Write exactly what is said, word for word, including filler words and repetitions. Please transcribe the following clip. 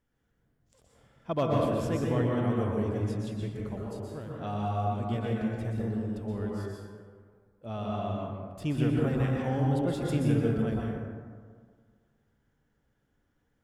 How about this? For the sake of argument, I'll go Ravens since you picked the Colts. Right. Um, again, I do tend to lean towards um, teams that are playing at home, especially teams that have been playing